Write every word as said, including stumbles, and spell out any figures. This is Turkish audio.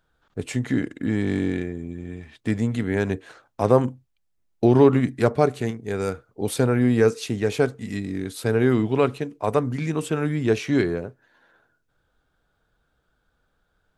E çünkü eee, dediğin gibi yani adam o rolü yaparken ya da o senaryoyu yaz, şey yaşar eee, senaryoyu uygularken adam bildiğin o senaryoyu yaşıyor ya.